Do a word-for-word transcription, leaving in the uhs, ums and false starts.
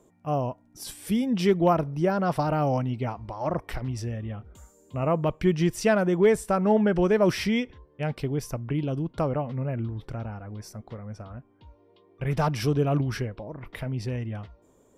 Oh, Sfinge guardiana faraonica. Porca miseria. Una roba più egiziana di questa non me poteva uscire. E anche questa brilla tutta, però non è l'ultra rara questa ancora, mi sa, eh. Retaggio della luce, porca miseria.